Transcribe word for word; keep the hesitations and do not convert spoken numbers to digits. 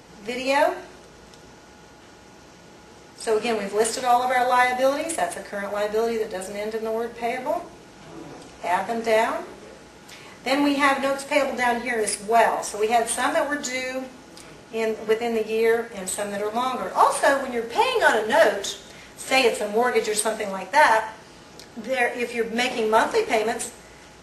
video. So again, we've listed all of our liabilities. That's a current liability that doesn't end in the word payable. Add them down. Then we have notes payable down here as well. So we had some that were due in within the year and some that are longer. Also, when you're paying on a note, say it's a mortgage or something like that, there, if you're making monthly payments,